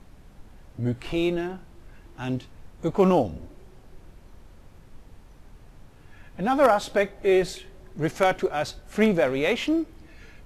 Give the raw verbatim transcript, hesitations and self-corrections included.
Mykene, and Ökonom. Another aspect is referred to as free variation.